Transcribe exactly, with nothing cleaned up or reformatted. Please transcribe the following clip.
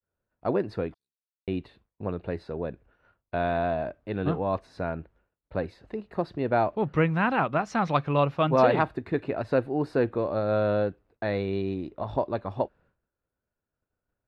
I went to a one of the places I went uh, in a little oh. artisan place. I think it cost me about. Well, bring that out. That sounds like a lot of fun well, too. Well, I have to cook it. So I've also got a a, a hot like a hot.